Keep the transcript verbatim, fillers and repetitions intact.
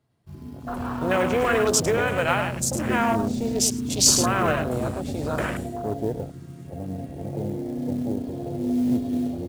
You know, G-Money looks good, but I somehow she just she's smiling at me. I think she's up.